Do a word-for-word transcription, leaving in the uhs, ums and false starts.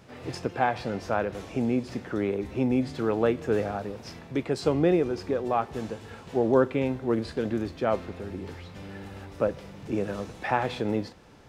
It's the passion inside of him. He needs to create. He needs to relate to the audience. Because so many of us get locked into, we're working, we're just going to do this job for thirty years. But, you know, the passion needs